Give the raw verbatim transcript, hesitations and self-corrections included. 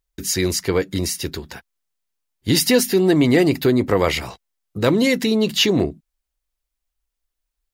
медицинского института. Естественно, меня никто не провожал. Да мне это и ни к чему.